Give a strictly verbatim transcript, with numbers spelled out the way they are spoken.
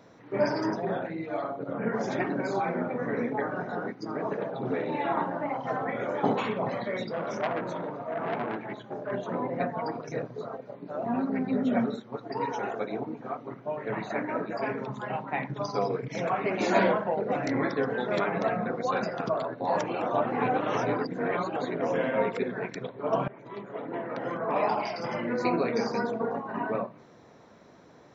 But he only got one every second week. So if you weren't there full time, there was a law that they could make it. It seemed like a sensible well.